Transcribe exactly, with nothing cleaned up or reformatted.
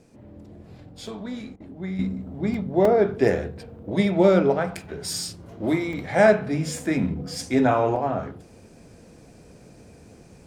So we we we were dead. We were like this. We had these things in our lives.